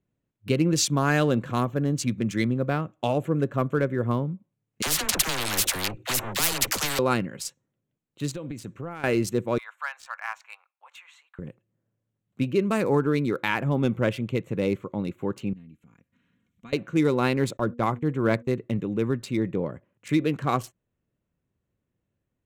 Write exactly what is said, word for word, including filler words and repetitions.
getting the smile and confidence you've been dreaming about, all from the comfort of your home? Aligners. Just don't be surprised if all your friends start asking, what's your secret? Begin by ordering your at-home impression kit today for only fourteen ninety-five. Bite Clear aligners are doctor-directed and delivered to your door. Treatment costs